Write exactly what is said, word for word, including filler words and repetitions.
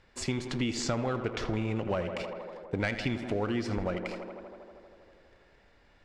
seems to be somewhere between like the nineteen forties and like